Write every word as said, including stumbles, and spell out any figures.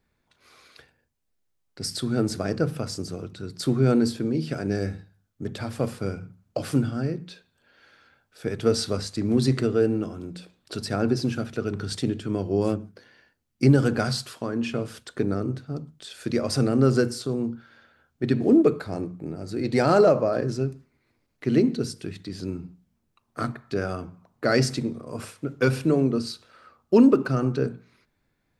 des Zuhörens weiterfassen sollte. Zuhören ist für mich eine Metapher für Offenheit, für etwas, was die Musikerin und Sozialwissenschaftlerin Christine Thümer-Rohr innere Gastfreundschaft genannt hat, für die Auseinandersetzung mit dem Unbekannten. Also idealerweise gelingt es durch diesen Akt der geistigen Öffnung, das Unbekannte